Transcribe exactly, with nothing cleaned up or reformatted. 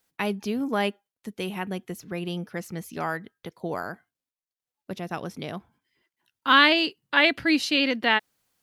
I do like that they had like this rating Christmas yard decor, which I thought was new. I I appreciated that.